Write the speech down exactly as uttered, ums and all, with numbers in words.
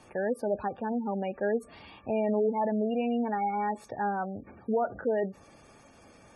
So the Pike County Homemakers, and we had a meeting, and I asked um, what could